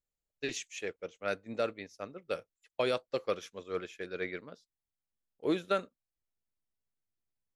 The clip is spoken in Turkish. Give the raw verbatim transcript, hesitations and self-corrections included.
hiçbir şeye karışmaz. Yani dindar bir insandır da hayatta karışmaz, öyle şeylere girmez. O yüzden